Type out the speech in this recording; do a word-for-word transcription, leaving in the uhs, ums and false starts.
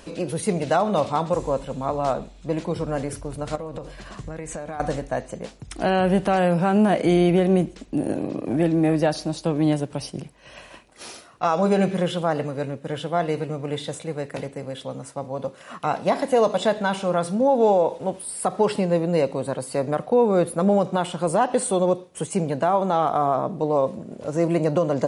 І зусім недавно в Гамбургу отримала велику журналістську нагороду. Лариса, рада вітати тебе. Вітаю, Ганна, і вельми, вельми вдячна, що мене запросили. А мы вельми переживали, мы вельми переживали, и вельми были счастливы, когда ты вышла на свободу. А я хотела почать нашу розмову, ну, з апошньої новини, яку зараз всі обмірковують. На момент нашого запису, ну, вот зовсім недавно а, було заявлення Дональда